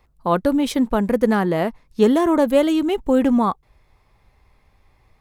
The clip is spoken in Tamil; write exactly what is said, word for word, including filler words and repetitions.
ஆட்டோமேஷன் பண்றதுனால எல்லாரோட வேலையுமே போய்டுமா?